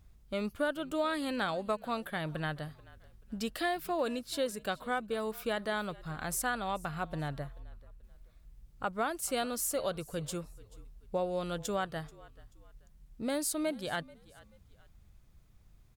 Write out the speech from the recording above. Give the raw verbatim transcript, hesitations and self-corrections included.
Empra dodo ahe na wobɛkɔ nkran benada. Di kan fa woni kyerɛ sikakorabea ho fiada anopa ansa na waba ha benada. Abrantia no se ode kwadwo. Wawo no joada. Menso me di ad